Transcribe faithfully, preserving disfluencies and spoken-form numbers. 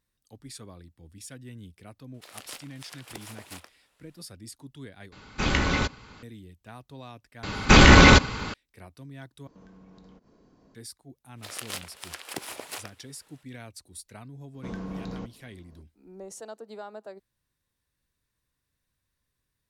Opisovali po vysadení kratomu abstinenčné príznaky, preto sa diskutuje aj o je táto látka. Kratom je aktuálne v Česku a na Slovensku. Za Českú pirátsku stranu hovorí Jana Michailidu. My se na to díváme tak,